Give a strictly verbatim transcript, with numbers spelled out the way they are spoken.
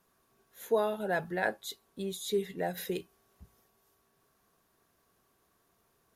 Foire la Blache, y chef la fée.